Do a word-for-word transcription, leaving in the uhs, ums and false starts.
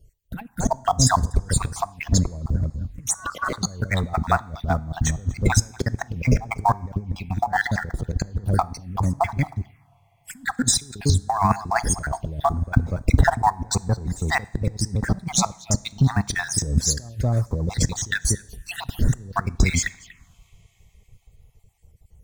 Images.